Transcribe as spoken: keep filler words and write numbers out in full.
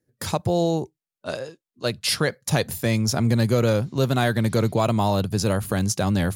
couple uh, like trip type things. I'm going to go to, Liv and I are going to go to Guatemala to visit our friends down there